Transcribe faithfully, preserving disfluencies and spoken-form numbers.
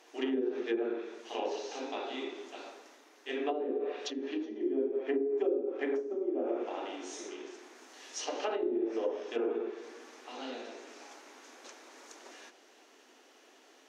우리의 상대는 바로 사탕마귀입니다. 옛날에 집회 죽이면 백전 백성이라는 말이 있습니다. 사탄에 대해서 여러분 알아야 됩니다.